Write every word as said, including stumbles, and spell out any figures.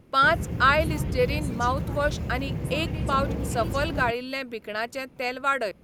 पांच I Listerine mouthwash आनी एक पाउच सफल गाळिल्लें भिकणांचें तेल वाडय.